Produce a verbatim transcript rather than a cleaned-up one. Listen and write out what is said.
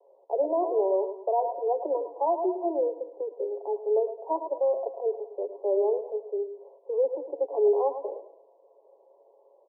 I do not know that I should recommend five to ten years of teaching as the most profitable apprenticeship for a young person who wishes to become an author.